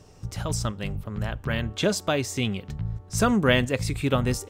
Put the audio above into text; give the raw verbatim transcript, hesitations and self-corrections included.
tell something from that brand just by seeing it. Some brands execute on this